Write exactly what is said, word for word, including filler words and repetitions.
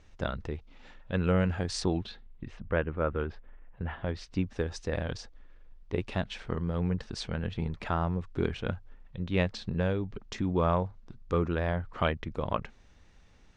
Dante, and learn how salt is the bread of others, and how steep their stairs. They catch for a moment the serenity and calm of Goethe, and yet know but too well that Baudelaire cried to God.